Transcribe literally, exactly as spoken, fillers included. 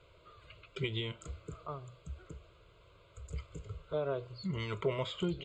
Ты где? А. Какая разница? По мосту иди.